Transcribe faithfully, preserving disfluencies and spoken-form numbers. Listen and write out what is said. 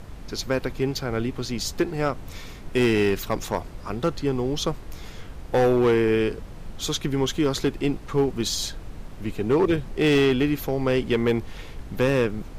Altså hvad der kendetegner lige præcis den her, øh, frem for andre diagnoser. Og øh, så skal vi måske også lidt ind på, hvis vi kan nå det, øh, lidt i form af, jamen, hvad,